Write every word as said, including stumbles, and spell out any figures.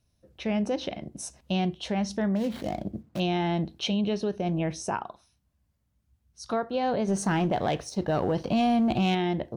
transitions and transformation and changes within yourself. Scorpio is a sign that likes to go within and